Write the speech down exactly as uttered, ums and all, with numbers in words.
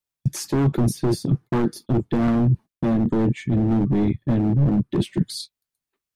It still consists of parts of Down, Banbridge and Newry and Ward districts.